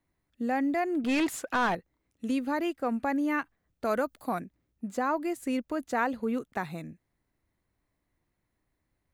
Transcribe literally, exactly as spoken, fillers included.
London guilds ᱟᱨ ᱞᱤᱵᱷᱟᱨᱤ ᱠᱳᱢᱯᱟᱱᱤᱭᱟᱜ ᱛᱚᱨᱚᱯᱷ ᱠᱷᱚᱱ ᱡᱟᱣᱜᱮ ᱥᱤᱨᱯᱟᱹ ᱪᱟᱞ ᱦᱩᱭᱩᱜ ᱛᱟᱦᱮᱱ ᱾